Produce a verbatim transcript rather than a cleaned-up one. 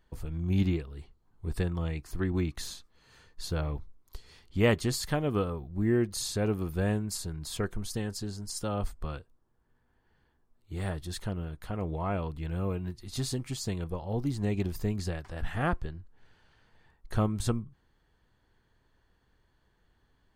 immediately within like three weeks. So, yeah, just kind of a weird set of events and circumstances and stuff, but yeah, just kind of kind of wild, you know. And it's just interesting of all these negative things that that happen. Come some